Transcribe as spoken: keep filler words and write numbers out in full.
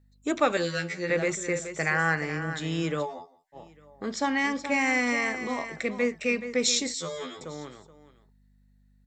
Io poi vedo anche delle bestie strane in giro. Non so neanche, boh, che, be- che pesci sono.